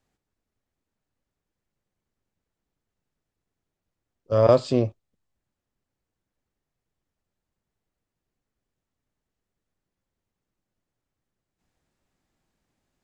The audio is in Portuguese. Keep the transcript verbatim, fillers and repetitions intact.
Ah, sim.